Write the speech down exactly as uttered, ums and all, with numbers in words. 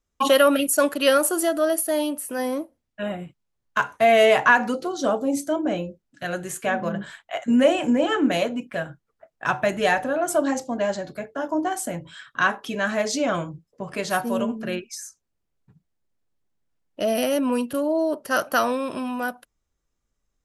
Geralmente são crianças e adolescentes, né? É. A- é, adultos jovens também. Ela disse que agora. Uhum. É, nem, nem a médica, a pediatra, ela soube responder a gente o que está acontecendo aqui na região, porque já foram Sim. três. É muito. Tá, tá um- uma